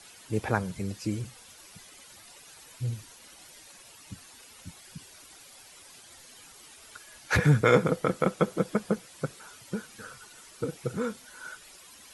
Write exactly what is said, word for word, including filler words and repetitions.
มีพลัง energy อืม